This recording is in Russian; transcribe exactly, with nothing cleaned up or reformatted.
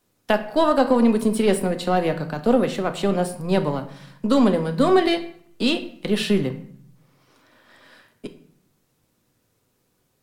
такого какого-нибудь интересного человека, которого еще вообще у нас не было. Думали мы, думали и решили.